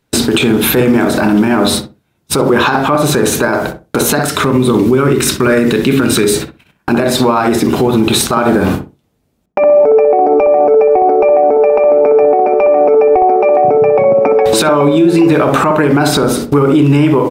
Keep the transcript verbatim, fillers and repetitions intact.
between females and males. So we hypothesize that the sex chromosome will explain the differences, and that is why it's important to study them. So using the appropriate methods will enable